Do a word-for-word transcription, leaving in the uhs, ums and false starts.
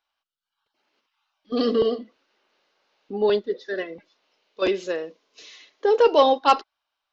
Uhum. Muito diferente. Pois é. Então tá bom, o papo